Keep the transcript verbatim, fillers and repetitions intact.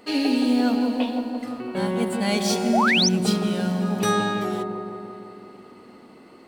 爱在心中求。